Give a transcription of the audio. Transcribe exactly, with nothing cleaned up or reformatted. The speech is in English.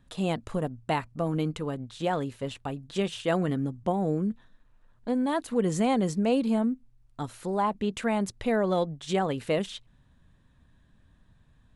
can't put a backbone into a jellyfish by just showing him the bone. And that's what his aunt has made him, a flappy transparalleled jellyfish.